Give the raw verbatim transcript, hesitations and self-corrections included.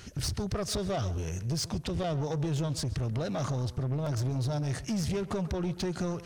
współpracowały, dyskutowały o bieżących problemach, o problemach związanych i z wielką polityką,